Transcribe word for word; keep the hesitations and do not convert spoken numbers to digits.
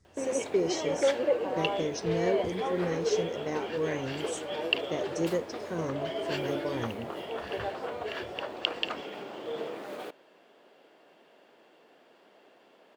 Suspicious that there's no information about brains that didn't come from a brain.